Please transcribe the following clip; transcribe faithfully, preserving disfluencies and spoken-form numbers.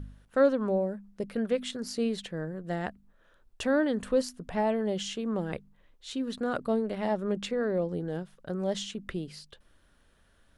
Furthermore, the conviction seized her that, turn and twist the pattern as she might, she was not going to have material enough unless she pieced.